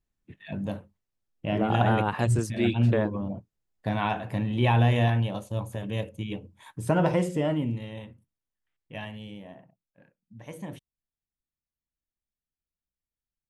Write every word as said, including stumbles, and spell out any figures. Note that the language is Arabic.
ده يعني لا لا انا الإكتئاب حاسس كان بيك عنده، فعلا. كان ع... كان ليه عليا يعني آثار سلبية كتير. بس أنا بحس يعني إن، يعني بحس إن